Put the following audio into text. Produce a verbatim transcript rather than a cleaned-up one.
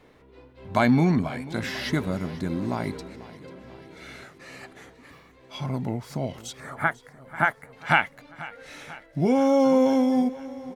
By moonlight, a shiver of delight. Horrible thoughts. Hack, hack, hack. Whoa!